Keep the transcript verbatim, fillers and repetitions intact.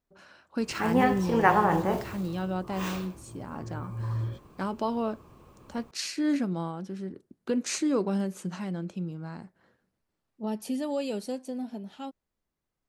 会查你 아니야, 지금 名， 然 나가면 안 后 돼? 看你要不要带他一起啊，这样。然后包括他吃什么，就是跟吃有关的词，他也能听明白。哇，其实我有时候真的很好。